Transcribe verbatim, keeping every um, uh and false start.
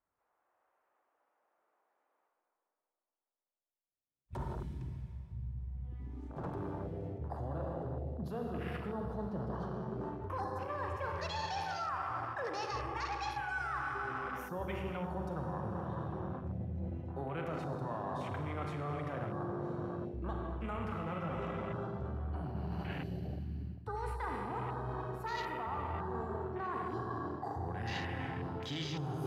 全部服のコンテナだ。こっちのは食料でしょ。腕が鳴るでしょ。装備品のコンテナもあるな。俺たちのとは仕組みが違うみたいだな。ま、なんとかなるだろう。どうしたの？サイズがない？これ、生地の